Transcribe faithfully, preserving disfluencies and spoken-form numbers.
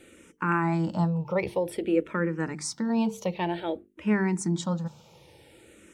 I am grateful to be a part of that experience to kind of help parents and children